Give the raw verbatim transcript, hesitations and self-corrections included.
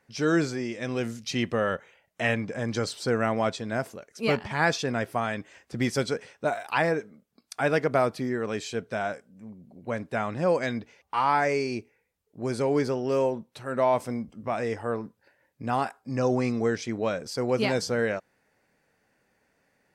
Jersey and live cheaper and and just sit around watching Netflix. Yeah. But passion, I find to be such a. I had I had like about a two year relationship that went downhill, and I was always a little turned off and by her not knowing where she was. So it wasn't yeah. necessarily. A,